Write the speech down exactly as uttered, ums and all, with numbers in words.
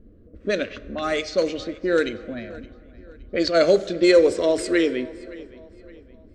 finished my Social Security plan. Okay, so I hope to deal with all three of these.